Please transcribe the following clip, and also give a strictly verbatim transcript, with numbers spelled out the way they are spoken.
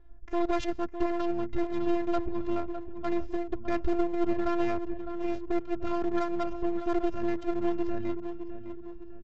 चौदाशे सत्त्याण्णव मध्ये दिल्ली इंग्लंड आणि सेंट बॅर्थोलोम्यू रुग्णालयात वीस पैकी दहा रुग्णांना संसर्ग झाल्याची नोंद झाली.